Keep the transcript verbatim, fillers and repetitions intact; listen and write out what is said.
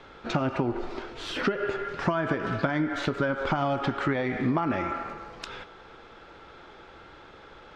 titled "Strip Private Banks of Their Power to Create Money."